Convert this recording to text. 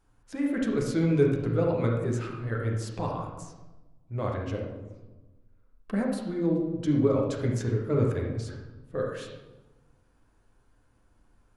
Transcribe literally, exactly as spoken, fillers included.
Safer to assume that the development is higher in spots, not in general. Perhaps we'll do well to consider other things first.